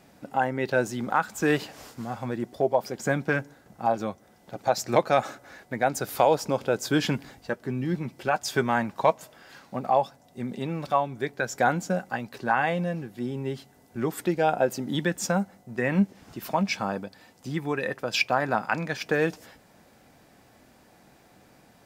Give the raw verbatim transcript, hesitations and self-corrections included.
ein Meter siebenundachtzig, machen wir die Probe aufs Exempel. Also da passt locker eine ganze Faust noch dazwischen. Ich habe genügend Platz für meinen Kopf und auch im Innenraum wirkt das Ganze ein klein wenig luftiger als im Ibiza, denn die Frontscheibe, die wurde etwas steiler angestellt.